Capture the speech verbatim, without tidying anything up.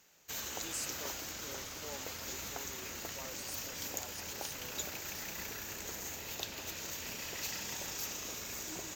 This particular form of recording requires a specialized